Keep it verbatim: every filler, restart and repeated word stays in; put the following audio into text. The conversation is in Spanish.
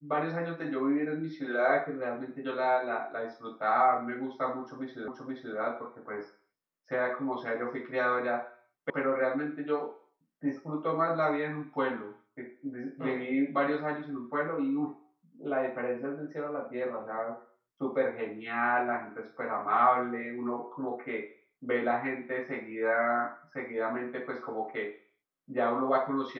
varios años de yo vivir en mi ciudad, que realmente yo la, la, la disfrutaba. A mí me gusta mucho mi ciudad, mucho mi ciudad, porque pues sea como sea, yo fui criado allá, pero realmente yo disfruto más la vida en un pueblo. Eh, vi- Mm. Viví varios años en un pueblo y uf, la diferencia es del cielo a la tierra, o sea, súper genial, la gente es súper amable, uno como que ve la gente seguida, seguidamente, pues como que ya uno va conociendo